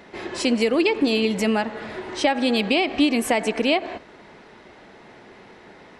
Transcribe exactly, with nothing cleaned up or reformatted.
Шендеру ятне Ильдимар. Шавьенебе пирин садикре